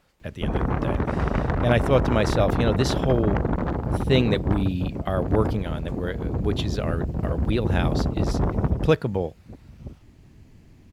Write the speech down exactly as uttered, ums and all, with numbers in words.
at the end of the day. And I thought to myself, you know, this whole thing that we are working on, that we're, which is our, our wheelhouse, is applicable